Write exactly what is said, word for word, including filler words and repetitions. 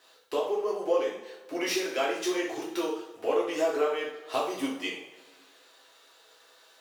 তপনবাবু বলেন, পুলিশের গাড়ি চড়ে ঘুরত বড়ডিহা গ্রামের হাফিজ উদ্দিন।